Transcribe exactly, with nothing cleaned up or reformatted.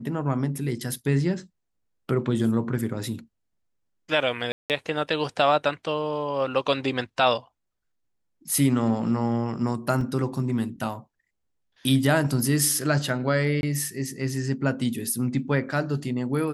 normalmente le echa especias, pero pues yo no lo prefiero así. Claro, me decías que no te gustaba tanto lo condimentado. Sí, no, no, no tanto lo condimentado. Y ya, entonces la changua es, es, es ese platillo, es un tipo de caldo, tiene huevo.